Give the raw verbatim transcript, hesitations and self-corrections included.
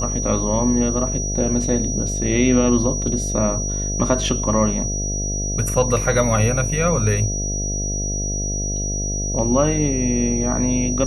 جراحة عظام يا جراحة مسالك، بس ايه بقى بالظبط لسه ما خدتش القرار يعني. بتفضل حاجة معينة فيها ولا ايه؟ والله يعني